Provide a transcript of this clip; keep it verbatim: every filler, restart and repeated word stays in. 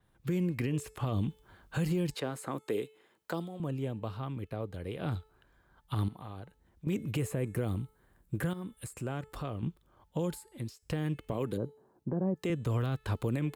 Wingreens farm ᱦᱟᱹᱲᱭᱟᱹᱨ ᱪᱟ ᱥᱟᱣᱛᱮ ᱠᱟᱢᱳᱢᱟᱭᱤᱞ ᱵᱟᱦᱟ ᱢᱮᱴᱟᱣ ᱫᱟᱲᱮᱭᱟᱜᱼᱟ ᱟᱢ ᱟᱨ ᱢᱤᱛᱜᱮᱥᱟᱭ ᱜᱨᱟᱢ, ᱜᱨᱟᱢ ᱥᱞᱟᱨᱨᱯ ᱯᱷᱟᱨᱢ ᱣᱴᱚᱥ ᱤᱱᱥᱴᱮᱱᱰ ᱯᱟᱣᱰᱟᱨ ᱫᱟᱨᱟᱭᱛᱮ ᱫᱚᱲᱦᱟ ᱛᱷᱟᱯᱚᱱᱮᱢ